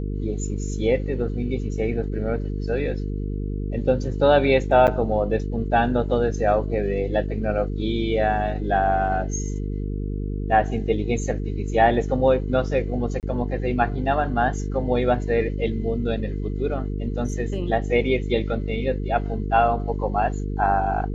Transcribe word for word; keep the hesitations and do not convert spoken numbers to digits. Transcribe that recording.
diecisiete, dos mil dieciséis, los primeros episodios. Entonces todavía estaba como despuntando todo ese auge de la tecnología, las, las inteligencias artificiales, como no sé, como se, como que se imaginaban más cómo iba a ser el mundo en el futuro. Entonces sí. Las series y el contenido apuntaba un poco más a,